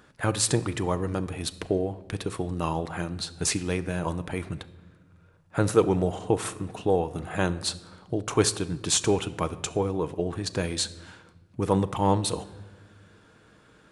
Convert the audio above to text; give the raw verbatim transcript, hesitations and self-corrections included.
How distinctly do I remember his poor, pitiful, gnarled hands as he lay there on the pavement. Hands that were more hoof and claw than hands, all twisted and distorted by the toil of all his days, with on the palms, oh,